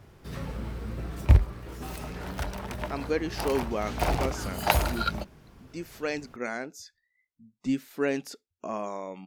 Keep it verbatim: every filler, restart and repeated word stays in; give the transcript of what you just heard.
I'm very sure you are conversant with different grants, different um